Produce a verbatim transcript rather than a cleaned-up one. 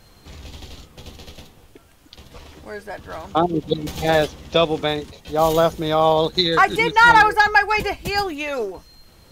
Where's that drone? I'm getting past double bank. Y'all left me all here. I did not. I was on my way to heal you.